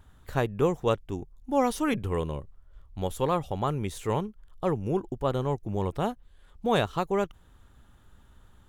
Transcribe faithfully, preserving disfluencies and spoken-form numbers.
খাদ্যৰ সোৱাদটো বৰ আচৰিত ধৰণৰ; মচলাৰ সমান মিশ্ৰণ আৰু মূল উপাদানৰ কোমলতা মই আশা কৰাতকৈ